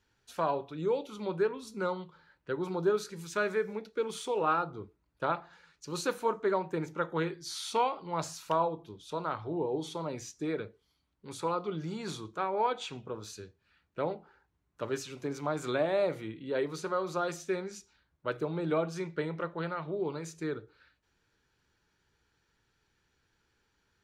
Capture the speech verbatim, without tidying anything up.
asfalto. E outros modelos não. Tem alguns modelos que você vai ver muito pelo solado, tá? Se você for pegar um tênis para correr só no asfalto, só na rua ou só na esteira, um solado liso tá ótimo para você. Então, talvez seja um tênis mais leve e aí você vai usar esse tênis, vai ter um melhor desempenho para correr na rua ou na esteira.